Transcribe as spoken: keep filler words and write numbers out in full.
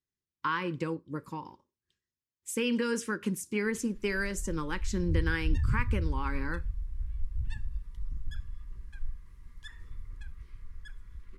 I don't recall. Same goes for conspiracy theorist and election-denying Kraken lawyer